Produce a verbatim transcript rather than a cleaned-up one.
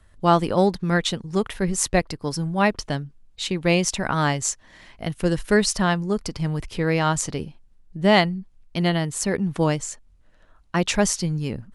While the old merchant looked for his spectacles and wiped them, she raised her eyes, and for the first time looked at him with curiosity. Then, in an uncertain voice, "I trust in you.